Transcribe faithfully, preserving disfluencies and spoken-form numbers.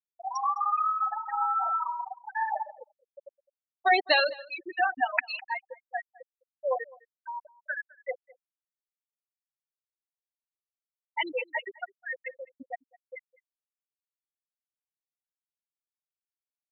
For those of you who don't know me, I've been friends with Anyways, I just want to start by going to them.